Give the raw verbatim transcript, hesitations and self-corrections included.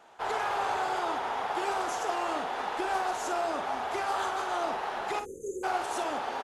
Grasso! Grasso! Grasso!